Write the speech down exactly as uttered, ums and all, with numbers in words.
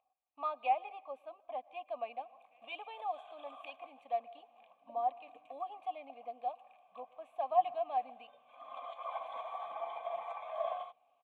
మా గ్యాలరీ కోసం ప్రత్యేకమైన విలువైన వస్తువులను సేకరించడానికి మార్కెట్ ఊహించలేని విధంగా గొప్ప సవాలుగా మారింది.